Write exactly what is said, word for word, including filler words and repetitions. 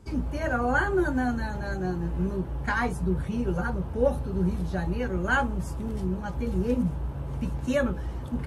inteira lá na, na, na, na, na, no cais do Rio, lá no porto do Rio de Janeiro, lá num, num ateliê pequeno,